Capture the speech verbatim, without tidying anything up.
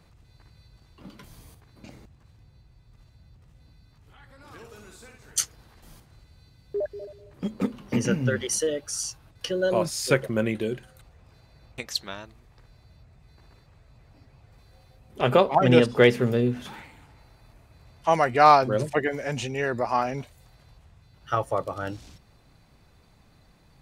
He's at thirty-six. Kill him. Oh, sick mini, dude. Thanks, man. I got I mini just... upgrades removed. Oh my god, really? The fucking engineer behind. How far behind?